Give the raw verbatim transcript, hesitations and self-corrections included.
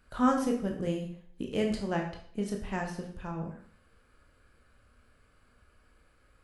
Consequently, the intellect is a passive power.